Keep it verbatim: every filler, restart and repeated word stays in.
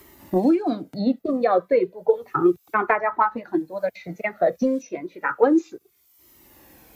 不用一定要对簿公堂，让大家花费很多的时间和金钱去打官司。